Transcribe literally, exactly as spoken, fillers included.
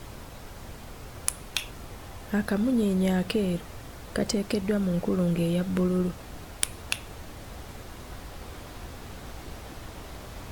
Akamunyeenya akeeru kateekeddwa mu nkulungo eya bbululu.